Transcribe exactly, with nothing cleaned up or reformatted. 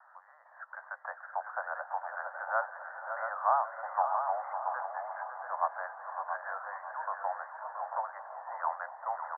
que ce texte entraîne à l'Assemblée nationale, mais rares sont en revanche celles et ceux qui se rappellent que des réunions d'information sont organisées en même temps que